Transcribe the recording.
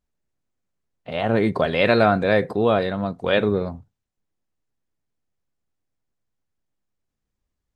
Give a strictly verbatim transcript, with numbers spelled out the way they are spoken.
Verga, ¿y cuál era la bandera de Cuba? Yo no me acuerdo.